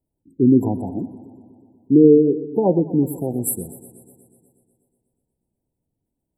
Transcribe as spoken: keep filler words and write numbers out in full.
et mes grands-parents, mais pas avec mes frères et sœurs.